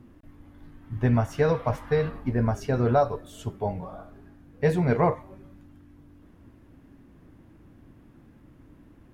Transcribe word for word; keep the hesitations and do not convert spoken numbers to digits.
Demasiado pastel y demasiado helado, supongo. Es un error.